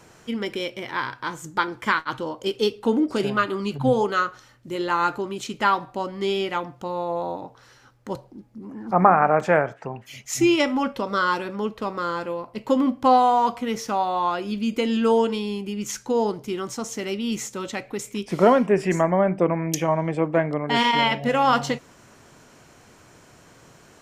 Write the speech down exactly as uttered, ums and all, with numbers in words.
Film che eh, ha, ha sbancato e, e comunque rimane Certo. un'icona della comicità un po' nera, un po', un po'- Amara, certo. Sì, è molto amaro, è molto amaro. È come un po', che ne so, i vitelloni di Visconti, non so se l'hai visto, cioè questi... Sicuramente sì, ma al momento non, diciamo, non mi sovvengono le Eh, però scene. c'è